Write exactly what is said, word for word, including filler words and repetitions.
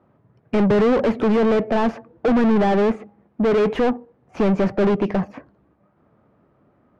En Perú estudió letras, humanidades, derecho, ciencias políticas.